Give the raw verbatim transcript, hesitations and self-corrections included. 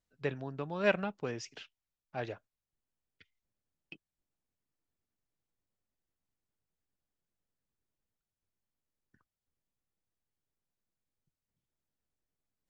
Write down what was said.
del mundo moderna, puedes ir allá.